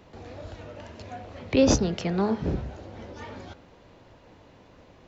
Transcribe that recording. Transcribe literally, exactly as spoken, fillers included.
песни кино